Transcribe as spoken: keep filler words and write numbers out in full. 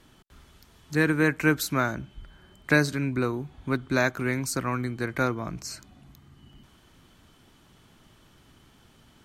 There were tribesmen, dressed in blue, with black rings surrounding their turbans.